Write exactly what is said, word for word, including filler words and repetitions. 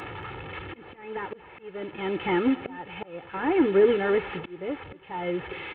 and sharing that with Stephen and Kim that, hey, I am really nervous to do this because